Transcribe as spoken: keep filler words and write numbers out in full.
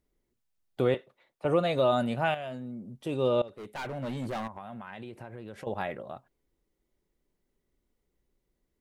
对，他说那个，你看这个给大众的印象好像马伊琍她是一个受害者。